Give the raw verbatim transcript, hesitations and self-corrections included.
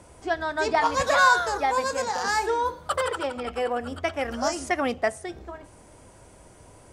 No, no, sí, ya, mira, ya, doctor, ya me siento súper bien. Mira qué bonita, qué hermosa, Ay. qué bonita soy, qué bonita.